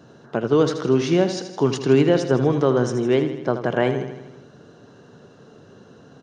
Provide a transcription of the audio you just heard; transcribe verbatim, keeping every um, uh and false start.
per dues crugies construïdes damunt del desnivell del terreny